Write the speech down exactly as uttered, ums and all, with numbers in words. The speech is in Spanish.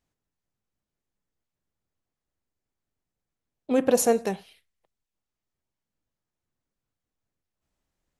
Muy presente.